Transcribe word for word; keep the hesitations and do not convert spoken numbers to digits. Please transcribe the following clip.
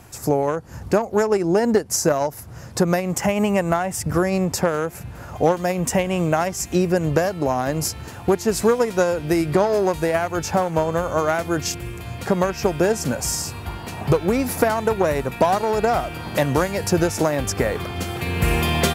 floor don't really lend itself to maintaining a nice green turf or maintaining nice even bed lines, which is really the, the goal of the average homeowner or average commercial business. But we've found a way to bottle it up and bring it to this landscape.